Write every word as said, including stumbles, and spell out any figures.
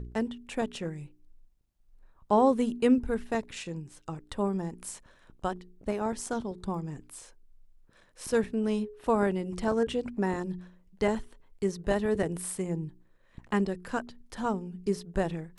and treachery. All the imperfections are torments, but they are subtle torments. Certainly, for an intelligent man, death is better than sin, and a cut tongue is better